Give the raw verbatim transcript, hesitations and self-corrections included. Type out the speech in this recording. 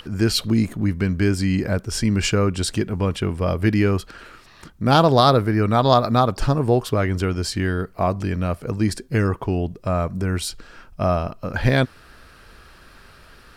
This week we've been busy at the SEMA show, just getting a bunch of uh, videos. Not a lot of video, not a lot, not a ton of Volkswagens there this year. Oddly enough, at least air cooled. Uh, there's uh, a hand.